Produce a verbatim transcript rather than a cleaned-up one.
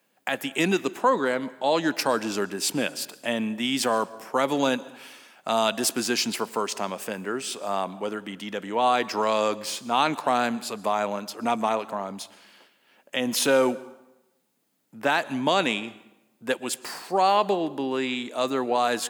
At the end of the program, all your charges are dismissed, and these are prevalent uh, dispositions for first-time offenders, um, whether it be D W I, drugs, non-crimes of violence, or non-violent crimes. And so that money that was probably otherwise